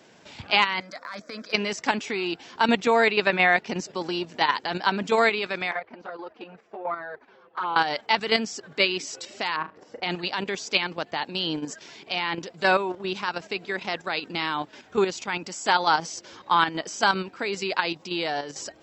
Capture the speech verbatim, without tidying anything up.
And I think in this country, a majority of Americans believe that. A, a majority of Americans are looking for uh, evidence-based facts, and we understand what that means. And though we have a figurehead right now who is trying to sell us on some crazy ideas,